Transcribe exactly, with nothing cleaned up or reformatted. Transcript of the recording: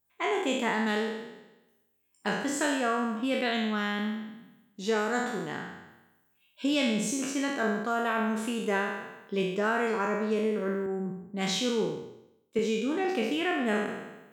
أنا تيتا أمل. القصة اليوم هي بعنوان جارتنا. هي من سلسلة المطالعة المفيدة للدار العربية للعلوم ناشرون. تجدون الكثير من